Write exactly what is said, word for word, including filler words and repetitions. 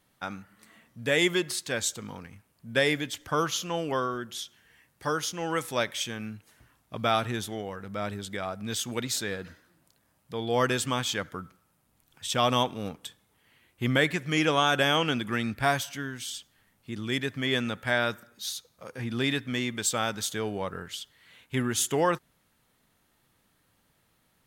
Um, David's testimony, David's personal words, personal reflection about his Lord, about his God. And this is what he said. The Lord is my shepherd, I shall not want. He maketh me to lie down in the green pastures. He leadeth me in the paths. Uh, he leadeth me beside the still waters. He restoreth